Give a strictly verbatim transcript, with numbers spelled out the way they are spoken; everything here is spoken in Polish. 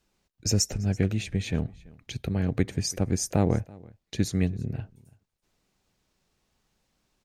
Zastanawialiśmy się, czy to mają być wystawy stałe, czy zmienne.